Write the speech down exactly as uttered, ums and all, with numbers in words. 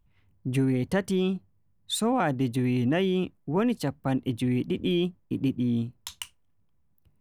joweetati sowaade joweenayi woni cappanɗe joweeɗiɗi e ɗiɗi.